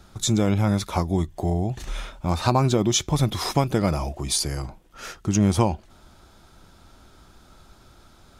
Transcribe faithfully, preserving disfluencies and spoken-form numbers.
확진자를 향해서 가고 있고 어, 사망자도 십 퍼센트 후반대가 나오고 있어요. 그중에서